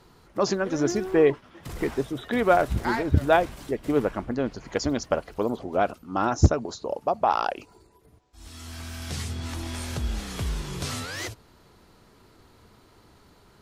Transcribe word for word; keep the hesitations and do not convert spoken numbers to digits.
No sin antes decirte que te suscribas, que des like y actives la campana de notificaciones para que podamos jugar más a gusto. Bye bye.